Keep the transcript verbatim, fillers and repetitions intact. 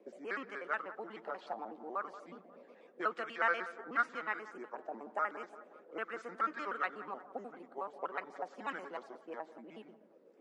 presidente de la República, Salman Rushdie, de autoridades nacionales y departamentales, representantes de organismos públicos, organizaciones de la sociedad civil,